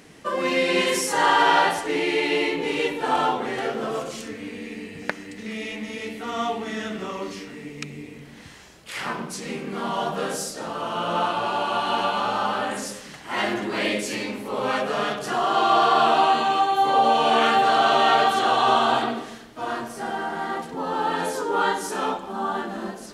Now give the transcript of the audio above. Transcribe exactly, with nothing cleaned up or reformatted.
We sat beneath the willow tree, beneath the willow tree, counting all the stars and waiting for the dawn, for the dawn. But that was once upon a